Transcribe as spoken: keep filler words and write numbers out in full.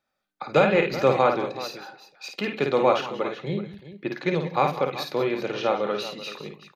А далі здогадуйтеся, скільки до важку брехні підкинув автор історії держави російської.